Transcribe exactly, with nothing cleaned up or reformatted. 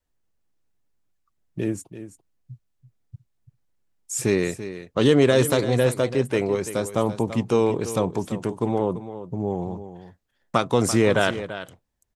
Es, sí. Oye, mira esta, mira esta que tengo. Esta está un poquito, está un poquito como, como para considerar.